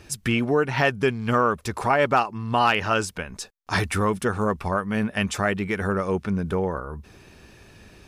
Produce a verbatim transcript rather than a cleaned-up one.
B-word had the nerve to cry about my husband. I drove to her apartment and tried to get her to open the door.